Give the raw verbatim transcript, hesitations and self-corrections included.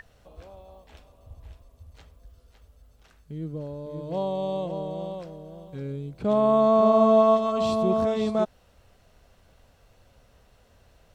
ای کاش تو خیمه